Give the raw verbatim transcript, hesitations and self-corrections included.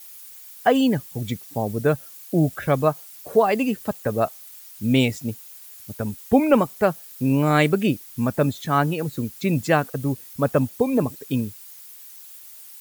ꯑꯩꯅ ꯍꯧꯖꯤꯛ ꯐꯥꯎꯕꯗ ꯎꯈ꯭ꯔꯕ ꯈ꯭ꯋꯥꯏꯗꯒꯤ ꯐꯠꯇꯕ ꯃꯦꯁꯅꯤ꯫ ꯃꯇꯝ ꯄꯨꯝꯅꯃꯛꯇ ꯉꯥꯏꯕꯒꯤ ꯃꯇꯝ ꯁꯥꯡꯉꯤ ꯑꯃꯁꯨꯡ ꯆꯤꯟꯖꯥꯛ ꯑꯗꯨ ꯃꯇꯝ ꯄꯨꯝꯅꯃꯛꯇ ꯏꯪꯉꯤ꯫